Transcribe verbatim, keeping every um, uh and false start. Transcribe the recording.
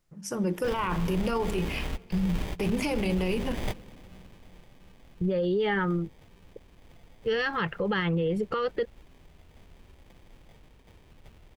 Xong rồi cứ làm đến đâu thì ừ, tính thêm đến đấy thôi. Vậy um, kế hoạch của bà vậy có tính